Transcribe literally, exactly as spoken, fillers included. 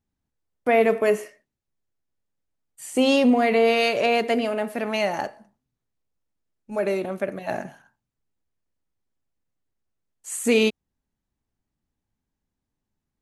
pero pues sí muere, eh, tenía una enfermedad, muere de una enfermedad. Sí,